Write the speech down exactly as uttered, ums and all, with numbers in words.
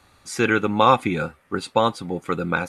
Consider the Mafia responsible for the mass